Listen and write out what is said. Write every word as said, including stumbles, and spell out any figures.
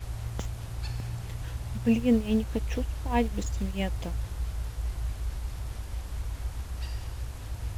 Блин, я не хочу спать без света.